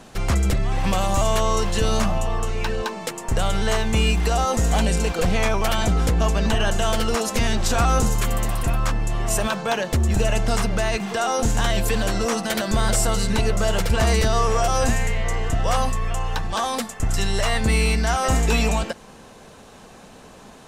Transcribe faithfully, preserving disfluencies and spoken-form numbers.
I'ma hold you, don't let me go. On this liquor hair run, hoping that I don't lose control. Say my brother, you gotta close the back door. I ain't finna lose none of my soldiers, nigga better play your role. Whoa, on, just let me know. Do you want the